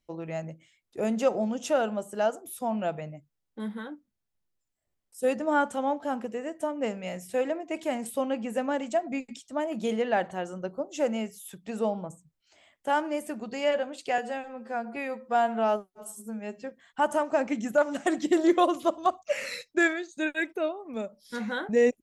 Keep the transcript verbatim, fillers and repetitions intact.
olur yani. Önce onu çağırması lazım, sonra beni. Hı hı. Söyledim, ha tamam kanka dedi. Tam dedim yani. Söyleme de ki hani sonra Gizem'i arayacağım. Büyük ihtimalle gelirler tarzında konuş. Hani sürpriz olmasın. Tamam neyse Guda'yı aramış, geleceğim mi kanka, yok ben rahatsızım yatıyorum. Ha tamam kanka Gizemler geliyor o zaman demiş direkt, tamam mı? Hı hı. Neyse